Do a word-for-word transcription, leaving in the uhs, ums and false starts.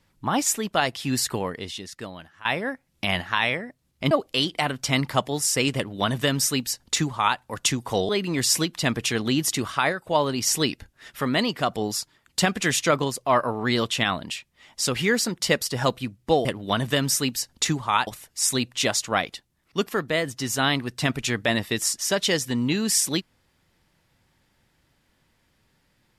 My Sleep I Q score is just going higher and higher. And you know, eight out of ten couples say that one of them sleeps too hot or too cold. Regulating your sleep temperature leads to higher quality sleep. For many couples, temperature struggles are a real challenge. So here are some tips to help you both get one of them sleeps too hot, both sleep just right. Look for beds designed with temperature benefits such as the new Sleep